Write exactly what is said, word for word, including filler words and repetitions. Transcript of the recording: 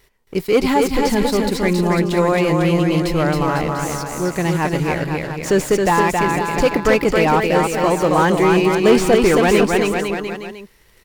If it has potential to bring more joy and meaning into our lives, we're going to have it here. So sit back, take a break at the office, fold the laundry, lace up your running